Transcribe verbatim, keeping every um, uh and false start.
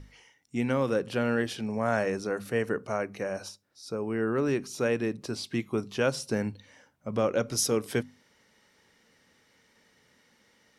You know that Generation Y is our favorite podcast, so we were really excited to speak with Justin about episode fifty.